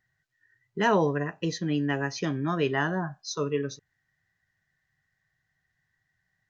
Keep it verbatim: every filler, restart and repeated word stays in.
La obra es una indagación novelada sobre los